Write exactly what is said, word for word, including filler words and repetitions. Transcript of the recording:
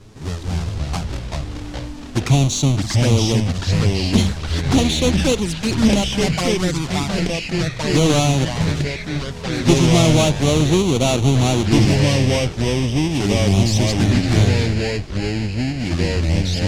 The console stay awake. Console Fred has beaten that clip already. You're right. This is my wife Rosie, without whom I would be. This is my wife Rosie, without whom I would be.